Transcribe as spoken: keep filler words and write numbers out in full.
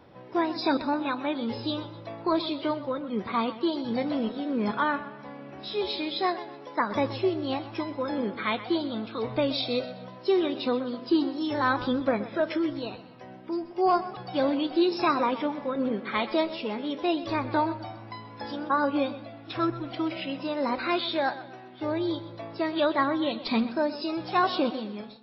关晓彤两位明星或是中国女排电影的女一女二。事实上，早在去年中国女排电影筹备时，就有球迷建议郎平本色出演。不过，由于接下来中国女排将全力备战东京奥运，抽不出时间来拍摄，所以将由导演陈克辛挑选演员。